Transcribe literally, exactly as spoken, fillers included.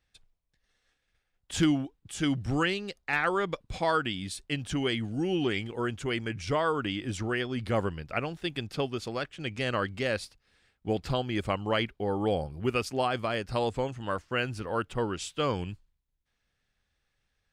to to bring Arab parties into a ruling or into a majority Israeli government. I don't think until this election, again, our guest will tell me if I'm right or wrong. With us live via telephone from our friends at Our Torah Stone,